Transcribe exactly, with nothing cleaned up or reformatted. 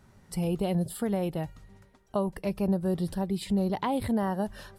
het heden en het verleden. Ook erkennen we de traditionele eigenaren